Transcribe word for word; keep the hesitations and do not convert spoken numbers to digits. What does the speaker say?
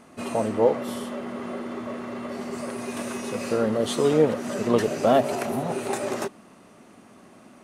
twenty volts. It's a very nice little unit. Take a look at the back.